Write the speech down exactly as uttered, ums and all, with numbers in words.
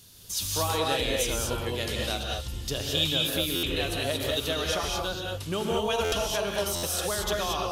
It's Friday, so I hope you're getting that Dahina feeling as we head for the Derrashachna. No more weather talk out of us, I swear to God.